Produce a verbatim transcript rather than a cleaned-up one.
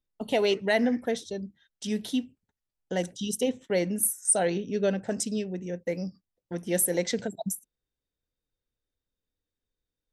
Okay, wait, random question. Do you keep, like, do you stay friends? Sorry, you're gonna continue with your thing, with your selection because I'm